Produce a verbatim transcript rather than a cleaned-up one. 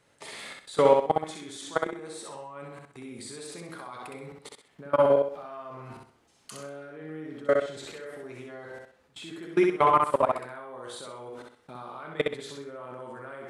So I'm going to spray this on the existing caulking. Now, um, uh, I didn't read the directions carefully here. You could leave it on for like an hour or so. Uh, I may just leave it on overnight